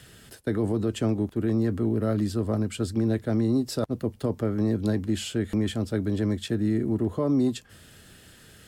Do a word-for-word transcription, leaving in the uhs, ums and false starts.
tego wodociągu, który nie był realizowany przez gminę Kamienica, no to to pewnie w najbliższych miesiącach będziemy chcieli uruchomić.